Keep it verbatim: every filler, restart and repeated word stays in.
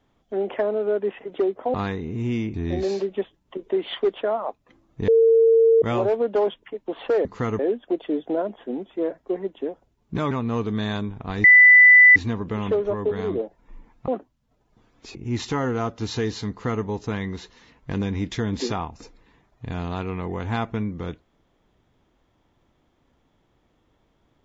In Canada, they say J. Cole. I, he, and then they just they switch up. Yeah. Well, whatever those people say is, which is nonsense. Yeah, go ahead, Jeff. No, I don't know the man. I, he's never been he on the program. Huh. He started out to say some credible things, and then he turned yeah. south. And I don't know what happened, but